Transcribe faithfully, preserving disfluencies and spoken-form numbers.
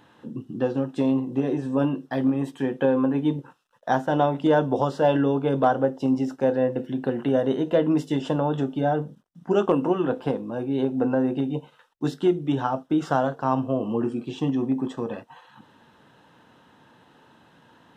Does not change, there is one administrator, मतलब कि ऐसा ना हो कि यार बहुत सारे लोग हैं बार बार चेंजेस कर रहे हैं, डिफिकल्टी आ रही है, एक एडमिनिस्ट्रेशन हो जो कि यार पूरा कंट्रोल रखे, मतलब कि एक बंदा देखे कि उसके बिहाफ पे सारा काम हो, मॉडिफिकेशन जो भी कुछ हो रहा है।